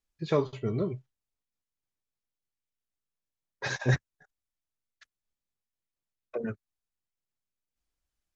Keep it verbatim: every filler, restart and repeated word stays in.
Hiç çalışmıyorsun değil mi? Evet.